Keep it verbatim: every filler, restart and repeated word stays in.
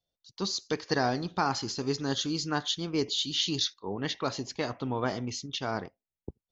Tyto spektrální pásy se vyznačují značně větší šířkou než klasické atomové emisní čáry.